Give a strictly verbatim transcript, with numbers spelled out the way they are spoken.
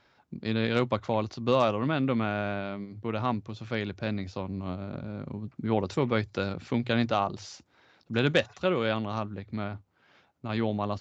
i det Europakvalet så började de ändå med både Hampus och Filip Henningsson och gjorde två byte. Funkade inte alls. Så blev det bättre då i andra halvlek med när Jorma